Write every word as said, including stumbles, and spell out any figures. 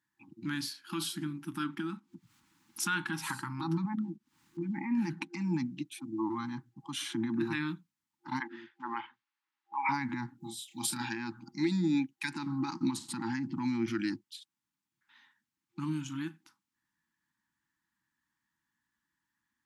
ماشي خش كده انت طيب كده ساعة اضحك عامة. طب بما إنك بما إنك إنك جيت في الرواية نخش أجيب لك ايوه حاجة شبه أو حاجة مسرحيات. مين كتب بقى مسرحية روميو وجولييت؟ روميو وجولييت